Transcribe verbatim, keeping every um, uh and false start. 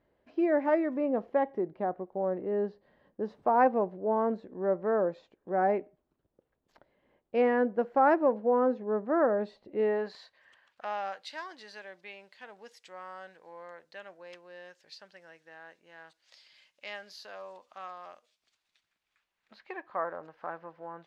Here, how you're being affected, Capricorn, is this Five of Wands reversed, right? And the Five of Wands reversed is uh, challenges that are being kind of withdrawn or done away with or something like that, yeah. And so, uh, let's get a card on the Five of Wands.